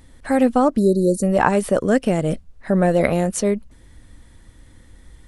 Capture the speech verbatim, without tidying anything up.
"Part of all beauty is in the eyes that look at it," her mother answered.